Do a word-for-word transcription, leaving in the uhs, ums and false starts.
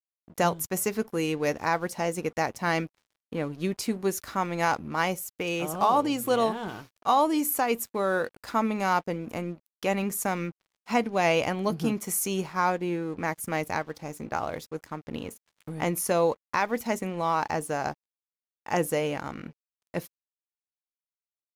dealt mm. specifically with advertising at that time. You know, YouTube was coming up, MySpace, oh, all these little, yeah. all these sites were coming up and, and getting some headway and looking mm-hmm. to see how to maximize advertising dollars with companies. Right. And so advertising law as a, as a, um,